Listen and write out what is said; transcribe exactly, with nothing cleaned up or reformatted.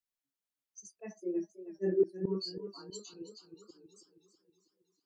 suspecting that it was water I was changing.